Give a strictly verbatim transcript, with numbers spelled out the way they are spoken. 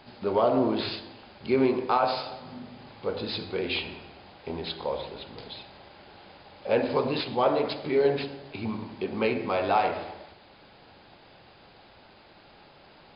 the one who is giving us participation in His causeless mercy. And for this one experience, he, it made my life.